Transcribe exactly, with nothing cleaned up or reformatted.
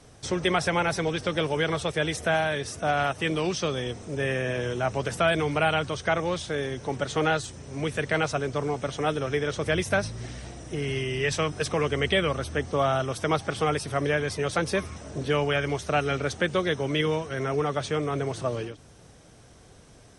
Las últimas semanas hemos visto que el gobierno socialista está haciendo uso de, de la potestad de nombrar altos cargos eh, con personas muy cercanas al entorno personal de los líderes socialistas, y eso es con lo que me quedo. Respecto a los temas personales y familiares del señor Sánchez, yo voy a demostrarle el respeto que conmigo en alguna ocasión no han demostrado ellos.